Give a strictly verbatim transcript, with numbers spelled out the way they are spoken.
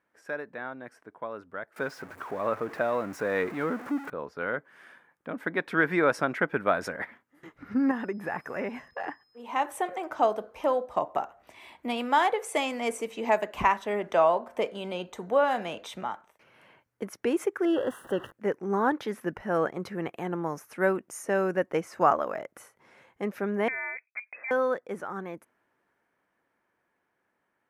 Set it down next to the Koala's breakfast at the Koala Hotel and say, "Your poop pill, sir. Don't forget to review us on TripAdvisor." Not exactly. We have something called a pill popper. Now, you might have seen this if you have a cat or a dog that you need to worm each month. It's basically a stick that launches the pill into an animal's throat so that they swallow it. And from there, the pill is on its